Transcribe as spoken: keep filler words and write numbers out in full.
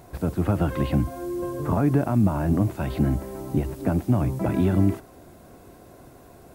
zu verwirklichen. Freude am Malen und Zeichnen. Jetzt ganz neu bei Ihrem